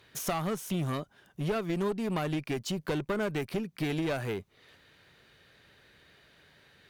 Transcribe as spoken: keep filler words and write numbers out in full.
साहस सिंह या विनोदी मालिकेची कल्पना देखील केली आहे.